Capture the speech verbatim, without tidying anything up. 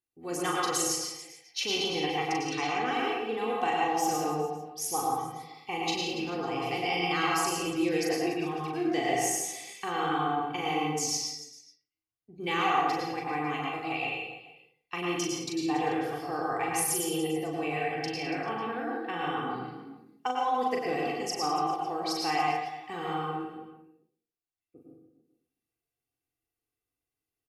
was not just changing and affecting Tyler and I, you know, but also Sloan and changing her life. And then now seeing the years that we've gone through this, um, and now I'm to the point where I'm like, okay, I need to do better for her. I'm seeing the wear and tear on her, um, along with the good as well, of course, but um,